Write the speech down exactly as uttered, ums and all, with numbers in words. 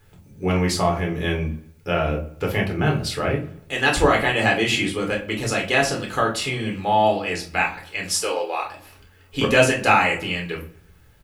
when we saw him in uh, The Phantom Menace, right? And that's where I kind of have issues with it, because I guess in the cartoon, Maul is back and still alive. He right. doesn't die at the end of